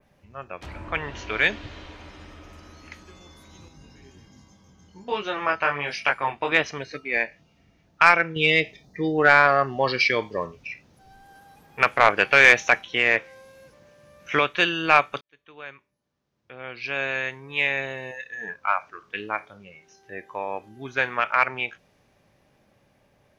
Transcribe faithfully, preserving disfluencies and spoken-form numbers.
No dobra, koniec tury. Buzon ma tam już taką, powiedzmy sobie, armię, która może się obronić. Naprawdę, to jest takie flotylla pod tytułem, że nie... A, flotylla to nie jest, tylko Buzen ma armię,